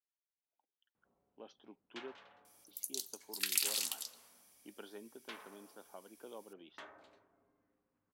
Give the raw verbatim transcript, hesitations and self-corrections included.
L'estructura de l'edifici és de formigó armat i presenta tancaments de fàbrica d'obra vista.